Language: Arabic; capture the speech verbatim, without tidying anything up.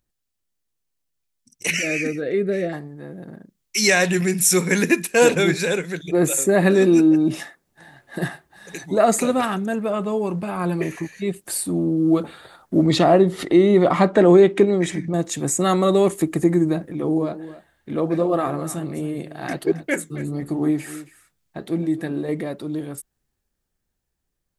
ده ده ده ايه ده يعني ده؟ يعني من سهولتها ده, انا ده, مش عارف اللي ده انت السهل عملته ده. ال... لا اصل بقى المفترض. عمال بقى ادور بقى على مايكروكيفس و... ومش عارف ايه، حتى لو هي الكلمه مش بتماتش، بس انا عمال ادور في الكاتيجوري ده اللي هو اللي هو بدور على مثلا ايه، هتقول لي مثلا مايكروويف، هتقول لي ثلاجه، هتقول لي غسالة.